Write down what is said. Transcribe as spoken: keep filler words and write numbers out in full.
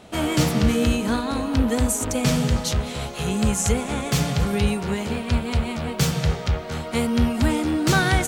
With me on the stage, he's everywhere. And when my